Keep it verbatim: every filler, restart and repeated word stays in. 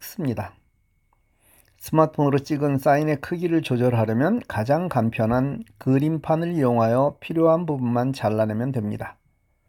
씁니다. 스마트폰으로 찍은 사인의 크기를 조절하려면 가장 간편한 그림판을 이용하여 필요한 부분만 잘라내면 됩니다.